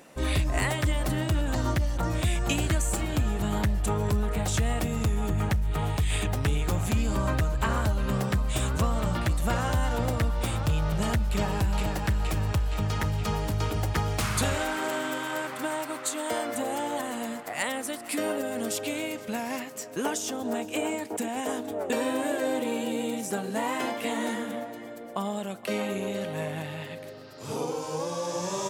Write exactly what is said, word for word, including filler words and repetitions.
Egyedül, így a szívem túl keserű. Még a viharban állok, valakit várok, innen kell. Tört meg a csendet, ez egy különös képlet. Lassan megértem, őrizd a lelkem, arra kérlek.